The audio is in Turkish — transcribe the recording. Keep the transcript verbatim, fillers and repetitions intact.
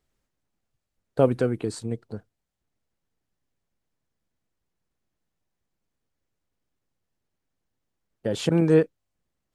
Tabii tabii, kesinlikle. Ya şimdi